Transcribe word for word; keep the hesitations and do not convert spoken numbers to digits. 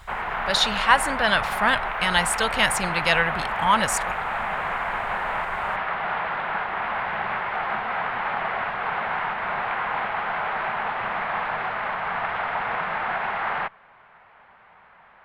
But she hasn't been up front, and I still can't seem to get her to be honest with me.